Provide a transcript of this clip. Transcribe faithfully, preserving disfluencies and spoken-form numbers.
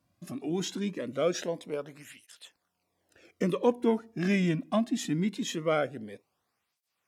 van Oostenrijk en Duitsland werden gevierd. In de optocht reed een antisemitische wagen met